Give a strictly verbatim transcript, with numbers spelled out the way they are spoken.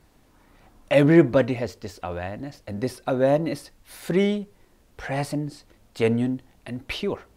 Everybody has this awareness, and this awareness is free, presence, genuine, and pure.